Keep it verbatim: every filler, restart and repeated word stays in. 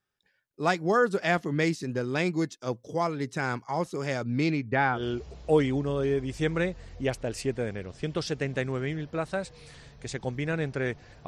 Like words of affirmation, the language of quality time also have many dialects. Hoy, uno de diciembre y hasta el siete de enero. ciento setenta y nueve mil plazas que se combinan entre